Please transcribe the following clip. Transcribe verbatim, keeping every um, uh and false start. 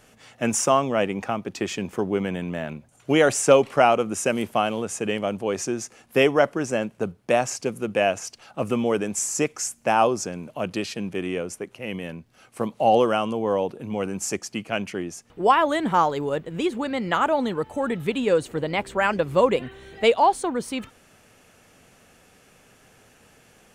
and songwriting competition for women and men. We are so proud of the semifinalists at Avon Voices. They represent the best of the best of the more than six thousand audition videos that came in from all around the world in more than sixty countries. While in Hollywood, these women not only recorded videos for the next round of voting, they also received